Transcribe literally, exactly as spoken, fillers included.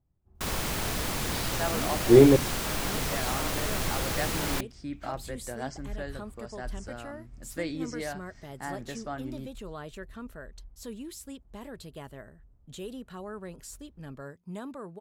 That was awesome. Yeah, I would definitely keep up with the lesson field because that's um, it's way easier. Smart beds and let this you one individualize your comfort, so you sleep better together. J D Power ranks Sleep Number number one.